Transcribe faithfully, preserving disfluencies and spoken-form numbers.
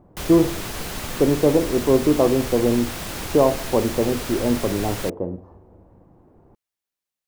two twenty-seven April two thousand seven, twelve forty-seven P M forty-nine seconds.